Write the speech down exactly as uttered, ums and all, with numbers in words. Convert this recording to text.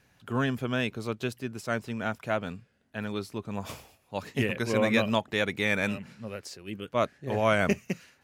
Grim for me, because I just did the same thing to Aft Cabin, and it was looking like, like yeah, he was well, going to get not, knocked out again. And um, not that silly, but... But yeah. oh, I am.